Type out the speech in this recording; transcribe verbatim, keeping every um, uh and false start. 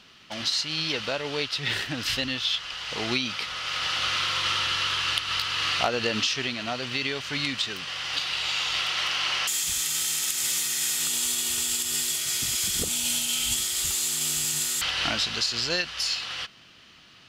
I don't see a better way to finish a week other than shooting another video for YouTube. Alright, so this is it.